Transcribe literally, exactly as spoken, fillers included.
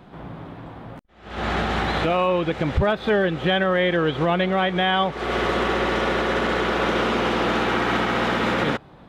So the compressor and generator is running right now.